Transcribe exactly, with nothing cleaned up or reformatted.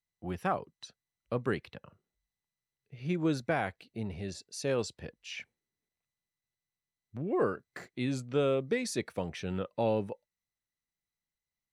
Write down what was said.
without a breakdown. He was back in his sales pitch. Work is the basic function of